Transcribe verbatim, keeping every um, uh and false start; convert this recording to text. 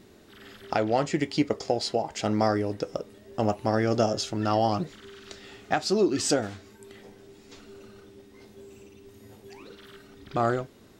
I want you to keep a close watch on Mario, on what Mario does from now on. Absolutely, sir. Mario,